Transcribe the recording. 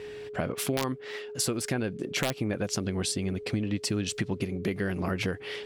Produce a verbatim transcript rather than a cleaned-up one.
private forum. So it was kind of tracking that. That's something we're seeing in the community too, just people getting bigger and larger.